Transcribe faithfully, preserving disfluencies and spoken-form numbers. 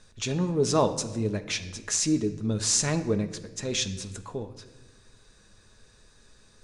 The general results of the elections exceeded the most sanguine expectations of the court.